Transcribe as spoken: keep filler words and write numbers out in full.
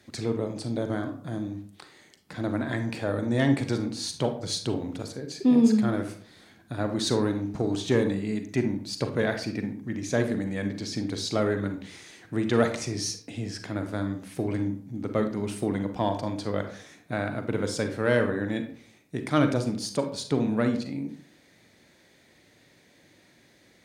Attila Brunson about um, kind of an anchor, and the anchor doesn't stop the storm, does it? Mm. It's kind of, uh, we saw in Paul's journey, it didn't stop it, actually didn't really save him in the end, it just seemed to slow him and redirect his, his kind of um, falling, the boat that was falling apart onto a, uh, a bit of a safer area, and it, it kind of doesn't stop the storm raging.